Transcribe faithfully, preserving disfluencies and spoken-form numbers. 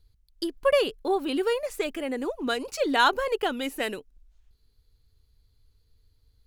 ఇప్పుడే ఓ విలువైన సేకరణను మంచి లాభానికి అమ్మేశాను.